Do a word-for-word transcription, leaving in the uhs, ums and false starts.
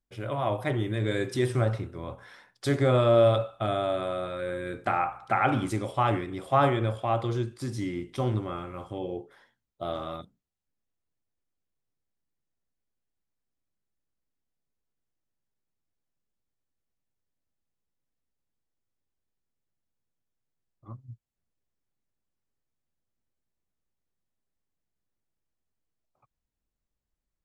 是哇，我看你那个接触还挺多。这个呃，打打理这个花园，你花园的花都是自己种的吗？然后呃，